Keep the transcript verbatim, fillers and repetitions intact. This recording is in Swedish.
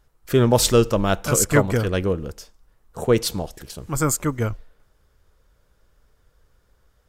Filmen bara slutar med att kameran trillar i golvet. Skitsmart liksom. Men sen skugga.